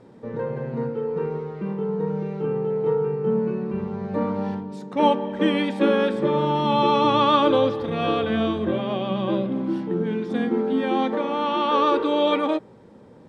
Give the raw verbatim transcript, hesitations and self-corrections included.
Scocchi se salo strale aurato, quel s'è impiagato